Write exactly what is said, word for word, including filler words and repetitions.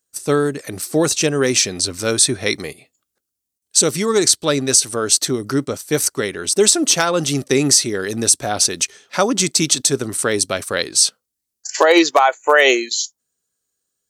third, and fourth generations of those who hate me. So if you were going to explain this verse to a group of fifth graders, there's some challenging things here in this passage. How would you teach it to them phrase by phrase? Phrase by phrase.